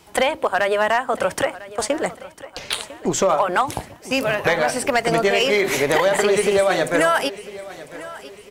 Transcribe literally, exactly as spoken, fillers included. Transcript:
tres, pues ahora llevarás otros tres posibles. Usoa. ¿O no? Sí, pero además es que me tengo que ir. Que, ir, que te voy a permitir sí, sí, que te vayas, pero... No, y...